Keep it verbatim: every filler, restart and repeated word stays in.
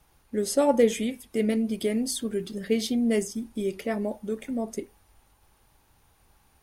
Le sort des Juifs d'Emmendingen sous le régime nazi y est clairement documenté.